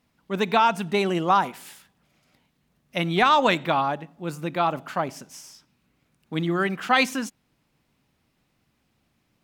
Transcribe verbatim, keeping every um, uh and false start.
were the gods of daily life. And Yahweh God was the God of crisis. When you were in crisis,